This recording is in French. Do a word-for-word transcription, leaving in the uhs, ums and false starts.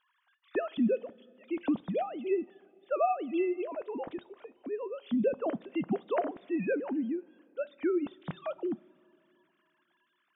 C'est un film d'attente, quelque chose qui va arriver, ça va arriver, et en attendant, qu'est-ce qu'on fait? On est dans un film d'attente, et pourtant, c'est jamais ennuyeux, parce que, et ce qui se raconte,